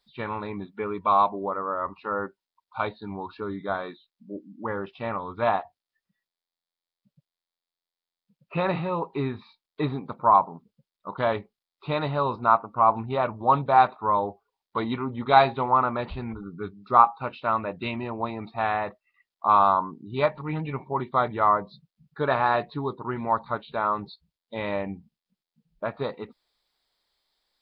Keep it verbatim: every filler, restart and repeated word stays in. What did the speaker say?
his channel name is Billy Bob or whatever. I'm sure Tyson will show you guys w where his channel is at. Tannehill is isn't the problem, okay? Tannehill is not the problem. He had one bad throw, but you you guys don't want to mention the, the drop touchdown that Damian Williams had. Um, he had three hundred forty-five yards. Could have had two or three more touchdowns, and that's it. It's